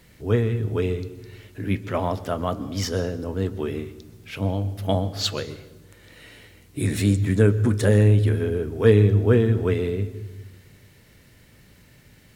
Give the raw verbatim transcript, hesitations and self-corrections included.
Oui, oui, lui planta mademoiselle nommée oui, Jean-François. Il vit d'une bouteille, oui, oui, oui.